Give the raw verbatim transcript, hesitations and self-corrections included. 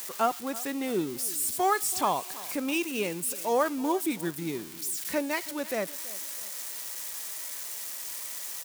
Up with the news, sports talk, comedians, or movie reviews. Connect with that